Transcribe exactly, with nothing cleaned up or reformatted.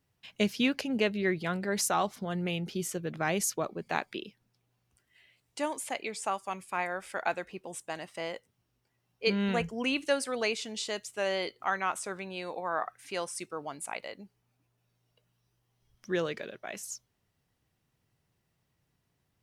If you can give your younger self one main piece of advice, what would that be? Don't set yourself on fire for other people's benefit. It mm. like leave those relationships that are not serving you or feel super one-sided. Really good advice.